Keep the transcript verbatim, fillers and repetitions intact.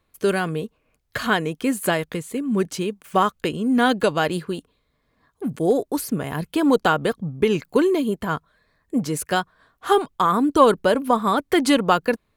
Restaurant میں کھانے کے ذائقے سے مجھے واقعی ناگواری ہوئی۔ وہ اس معیار کے مطابق بالکل نہیں تھا جس کا ہم عام طور پر وہاں تجربہ کرتے ہیں۔